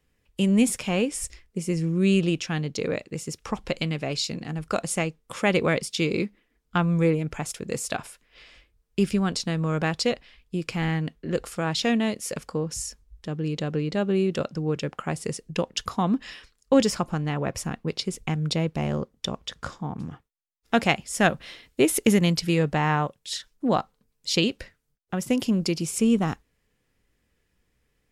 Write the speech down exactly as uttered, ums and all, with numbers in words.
In this case, this is really trying to do it. This is proper innovation. And I've got to say, credit where it's due. I'm really impressed with this stuff. If you want to know more about it, you can look for our show notes, of course, w w w dot the wardrobe crisis dot com, or just hop on their website, which is m j bale dot com. Okay, so this is an interview about what? Sheep? I was thinking, did you see that